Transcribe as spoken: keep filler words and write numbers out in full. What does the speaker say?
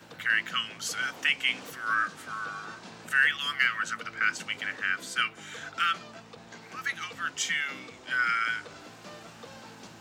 Carrie Combs uh, thinking for for very long hours over the past week and a half. So, um, moving over to uh,